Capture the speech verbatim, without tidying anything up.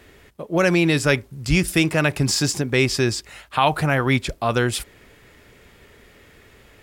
What I mean is, like, do you think on a consistent basis, how can I reach others?